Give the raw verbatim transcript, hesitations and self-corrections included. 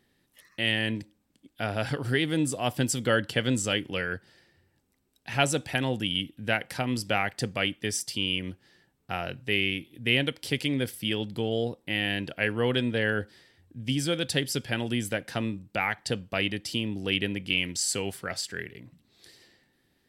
And uh, Ravens offensive guard Kevin Zeitler has a penalty that comes back to bite this team. Uh, they they end up kicking the field goal, and I wrote in there, these are the types of penalties that come back to bite a team late in the game. So frustrating.